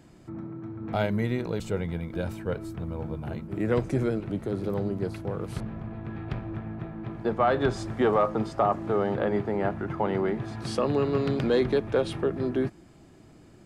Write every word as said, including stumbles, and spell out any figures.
I immediately started getting death threats in the middle of the night. You don't give in because it only gets worse. If I just give up and stop doing anything after twenty weeks, some women may get desperate and do